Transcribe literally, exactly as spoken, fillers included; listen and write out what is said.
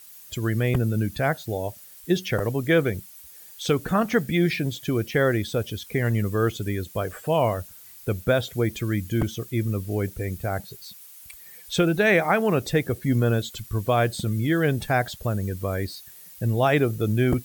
to remain in the new tax law is charitable giving. So contributions to a charity such as Cairn University is by far the best way to reduce or even avoid paying taxes. So today I want to take a few minutes to provide some year-end tax planning advice in light of the new